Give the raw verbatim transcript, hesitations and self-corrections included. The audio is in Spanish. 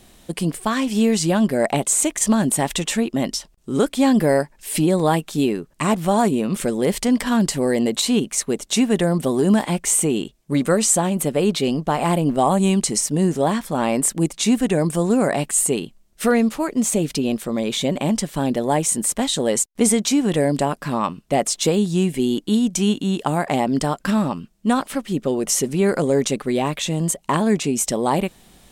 looking five years younger at six months after treatment. Look younger, feel like you. Add volume for lift and contour in the cheeks with Juvederm Voluma X C. Reverse signs of aging by adding volume to smooth laugh lines with Juvederm Volure X C. For important safety information and to find a licensed specialist, visit Juvederm dot com. That's J U V E D E R M dot com. Not for people with severe allergic reactions, allergies to light